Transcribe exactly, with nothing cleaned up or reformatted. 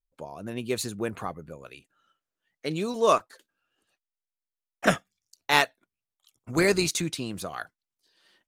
ball, and then he gives his win probability. And you look at where these two teams are.